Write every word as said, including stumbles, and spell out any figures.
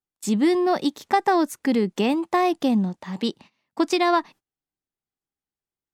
自分の生き方を作る原体験の旅。こちらは